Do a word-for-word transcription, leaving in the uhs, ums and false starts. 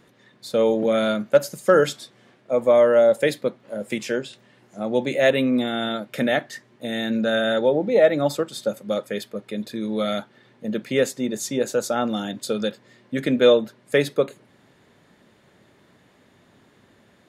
So uh, that's the first of our uh, Facebook uh, features. Uh, we'll be adding uh, Connect, and uh, well, we'll be adding all sorts of stuff about Facebook into uh, into P S D to C S S Online, so that you can build Facebook